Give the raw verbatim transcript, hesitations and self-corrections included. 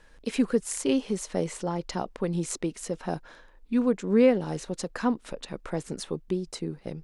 If you could see his face light up when he speaks of her, you would realize what a comfort her presence would be to him.